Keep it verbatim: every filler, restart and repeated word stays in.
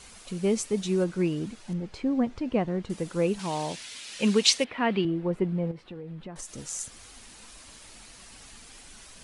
To this the Jew agreed, and the two went together to the great hall, in which the Kadi was administering justice.